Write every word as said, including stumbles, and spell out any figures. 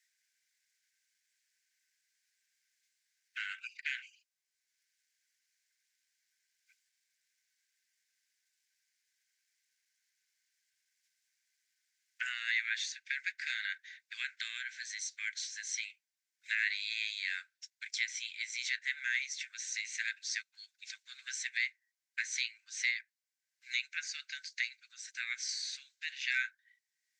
Ah, eu acho super bacana. Eu adoro fazer esportes assim, na areia, porque assim, exige até mais de você, sabe, do seu corpo. Então quando você vê, assim, você nem passou tanto tempo, você tá lá super já.